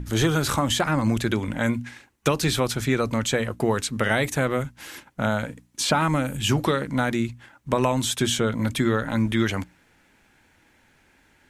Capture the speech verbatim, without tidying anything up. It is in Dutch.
We zullen het gewoon samen moeten doen. En dat is wat we via dat Noordzeeakkoord bereikt hebben. Uh, samen zoeken naar die balans tussen natuur en duurzaam.